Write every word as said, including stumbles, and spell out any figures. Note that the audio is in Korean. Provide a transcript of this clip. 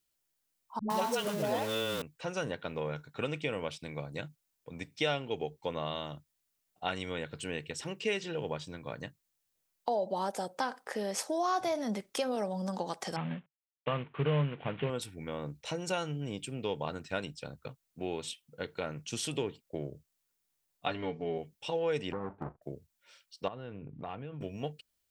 아, 짠짠 같은 그래? 거는 탄산 약간 너 약간 그런 느낌으로 마시는 거 아니야? 뭐 느끼한 거 먹거나 아니면 약간 좀 이렇게 상쾌해지려고 마시는 거 아니야? 어, 맞아. 딱 그 소화되는 느낌으로 먹는 것 같아, 나는. 난 그런 관점에서 보면 탄산이 좀 더 많은 대안이 있지 않을까? 뭐 시- 약간 주스도 있고 아니면 뭐 파워에이드 이런 것도 있고. 그래서 나는 라면 못 먹겠어.